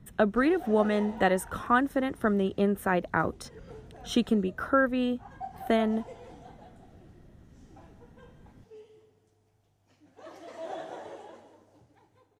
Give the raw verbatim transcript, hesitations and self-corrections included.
A breed of woman that is confident from the inside out. She can be curvy, thin.